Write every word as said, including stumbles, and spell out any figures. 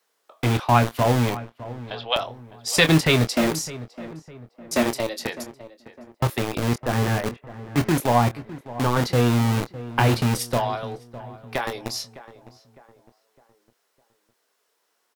in high volume as well. seventeen attempts. seventeen attempts. Nothing in this day and age. This is like nineteen eighties style games.